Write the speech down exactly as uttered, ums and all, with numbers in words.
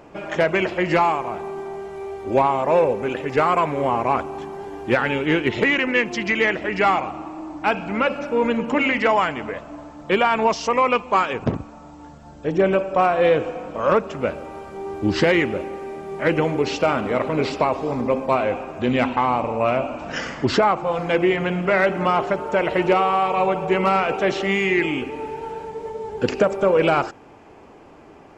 بالحجارة، وارو بالحجارة مواراة، يعني يحير منين تجي له الحجارة، أدمته من كل جوانبه إلى أن وصلوا للطائف. اجى للطائف عتبة وشيبة عندهم بستان يروحون يصطافون بالطائف، دنيا حارة، وشافوا النبي من بعد ما أخذت الحجارة والدماء تشيل، التفتوا إلى